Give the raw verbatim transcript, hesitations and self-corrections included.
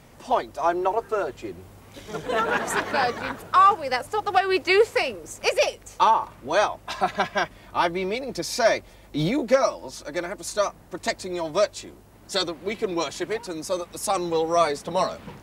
Point, I'm not a virgin. We're not virgins, are we? That's not the way we do things, is it? Ah, well, I've been meaning to say, you girls are going to have to start protecting your virtue so that we can worship it and so that the sun will rise tomorrow.